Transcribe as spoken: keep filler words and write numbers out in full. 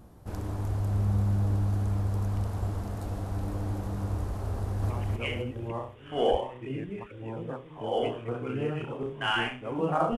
four, oh, nine,